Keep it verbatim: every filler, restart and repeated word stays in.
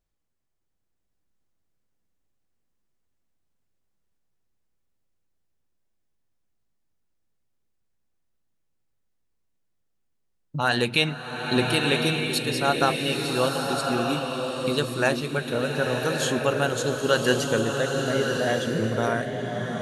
हाँ लेकिन लेकिन लेकिन उसके साथ आपने एक चीज और नोटिस की होगी कि जब फ्लैश एक बार ट्रेवल कर रहा होता है तो सुपरमैन उसको पूरा जज कर लेता है कि नहीं, रिलैक्स घूम रहा है।